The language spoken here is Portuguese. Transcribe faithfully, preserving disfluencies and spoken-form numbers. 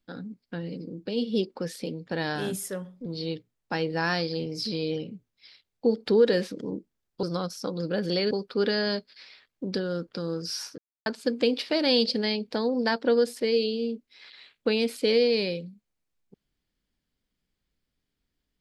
Ah, é bem rico, assim, para Isso. de paisagens, de culturas. O- Os nossos somos brasileiros, a cultura do- dos estados é bem diferente, né? Então dá para você ir conhecer